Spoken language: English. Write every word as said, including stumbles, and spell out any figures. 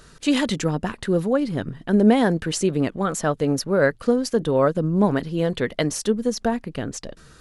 She had to draw back to avoid him, and the man, perceiving at once how things were, closed the door the moment he entered and stood with his back against it.